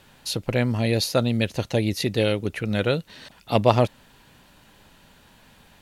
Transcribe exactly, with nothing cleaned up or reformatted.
Սպրեմ Հայաստանի մեր թղթագիտի տեղեկությունները, ապա